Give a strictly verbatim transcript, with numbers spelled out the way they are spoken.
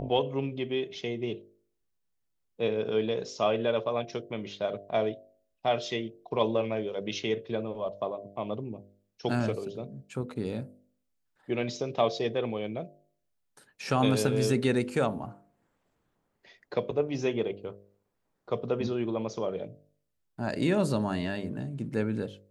Bodrum gibi şey değil. Ee, öyle sahillere falan çökmemişler. Her, her şey kurallarına göre. Bir şehir planı var falan. Anladın mı? Çok güzel o Evet, yüzden. çok iyi. Yunanistan'ı tavsiye ederim o yönden. Şu an mesela vize Ee, gerekiyor ama. kapıda vize gerekiyor. Kapıda vize uygulaması var yani. Ha, iyi o zaman ya yine gidilebilir.